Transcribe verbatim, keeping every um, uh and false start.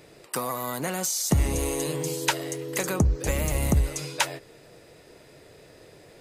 Ko nalasing kagabi